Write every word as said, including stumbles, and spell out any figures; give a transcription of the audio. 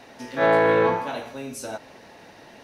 Kind of clean sound.